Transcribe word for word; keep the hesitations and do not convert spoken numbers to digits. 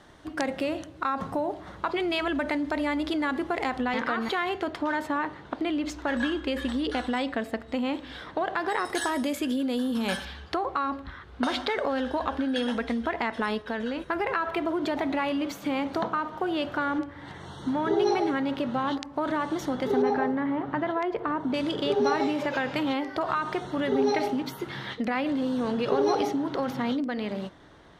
करके आपको अपने नेवल बटन पर यानी कि नाभि पर अप्लाई करना है। आप चाहे तो थोड़ा सा अपने लिप्स पर भी देसी घी अप्लाई कर सकते हैं। और अगर आपके पास देसी घी नहीं है तो आप मस्टर्ड ऑयल को अपने नेवल बटन पर अप्लाई कर लें। अगर आपके बहुत ज़्यादा ड्राई लिप्स हैं तो आपको ये काम मॉर्निंग में नहाने के बाद और रात में सोते समय करना है। अदरवाइज आप डेली एक बार भी ऐसा करते हैं तो आपके पूरे विंटर्स लिप्स ड्राई नहीं होंगे और वो स्मूथ और शाइनी बने रहेंगे।